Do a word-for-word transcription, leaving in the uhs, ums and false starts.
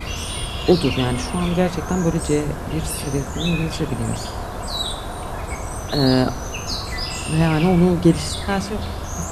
odur yani. Şu an gerçekten böyle C bir seviyesinde İngilizce bilimiz. Ee, yani onu geliştiren şey